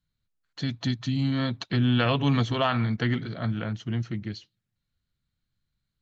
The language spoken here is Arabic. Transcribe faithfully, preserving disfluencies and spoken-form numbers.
تي تي تي العضو المسؤول عن إنتاج الأ- الأنسولين في الجسم.